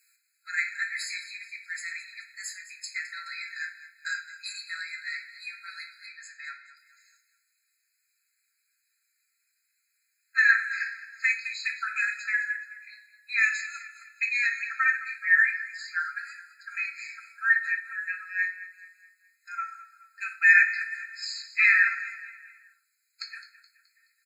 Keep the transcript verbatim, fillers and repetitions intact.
what I understand you to be presenting, this would be ten million of, of eighty million that you really believe is available. Um, thank you, Supervisor. Yes, again, we try to be very conservative to make sure that we're not um, go back to this and